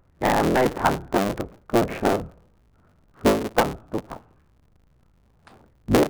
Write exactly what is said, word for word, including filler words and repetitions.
ngày hôm nay tham tưởng tục cơ sơ hướng tâm tu học, biết